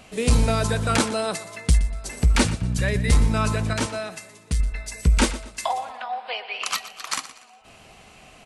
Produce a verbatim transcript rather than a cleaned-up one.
Ding na jatan na, kay ding na jatan na. Oh no, baby.